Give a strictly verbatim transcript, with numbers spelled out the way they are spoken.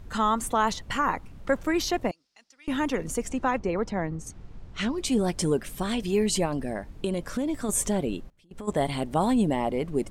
com slash pack for free shipping and three sixty-five day returns. How would you like to look five years younger? In a clinical study, people that had volume added with